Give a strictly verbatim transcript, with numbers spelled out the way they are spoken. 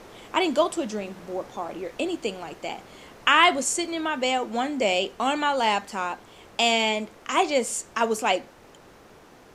I didn't go to a dream board party or anything like that. I was sitting in my bed one day on my laptop, and I just, I was like,